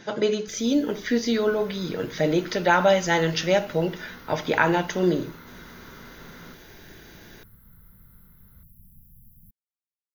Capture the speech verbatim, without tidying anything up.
Medizin und Physiologie und verlegte dabei seinen Schwerpunkt auf die Anatomie.